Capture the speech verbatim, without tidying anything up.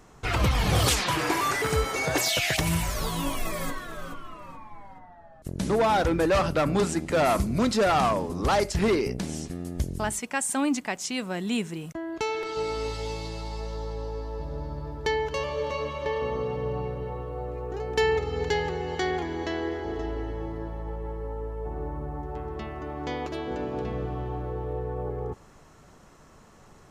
No ar, o melhor da música mundial, Light Hits. Classificação indicativa livre.